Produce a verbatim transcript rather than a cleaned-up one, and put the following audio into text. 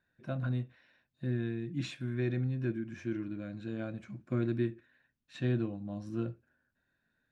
Hani, eee, iş verimini de dü düşürürdü bence. Yani çok böyle bir şey de olmazdı.